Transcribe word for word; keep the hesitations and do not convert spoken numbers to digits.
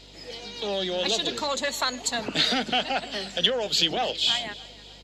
Oh, you're I lovely. should have called her Phantom. And you're obviously Welsh. I am.